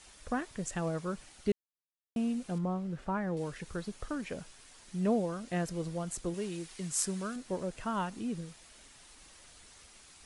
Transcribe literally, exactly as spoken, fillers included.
Practice, however, did not remain among the fire worshippers of Persia, nor, as was once believed, in Sumer or Akkad either.